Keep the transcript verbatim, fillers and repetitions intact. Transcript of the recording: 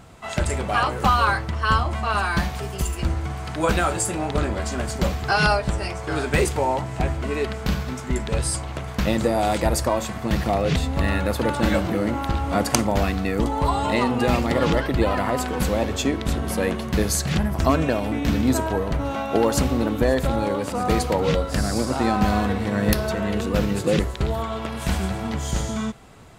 Should I take a bite? How far? How far do you think you can? Well, no, this thing won't go anywhere. It's gonna explode. Oh, it's gonna explode. If it was a baseball, I'd hit it into the abyss. And uh, I got a scholarship to play in college, and that's what I planned on doing. Uh, it's kind of all I knew. And um, I got a record deal out of high school, so I had to choose. It was like this kind of unknown in the music world, or something that I'm very familiar with in the baseball world. And I went with the unknown, and here I am ten years, eleven years later.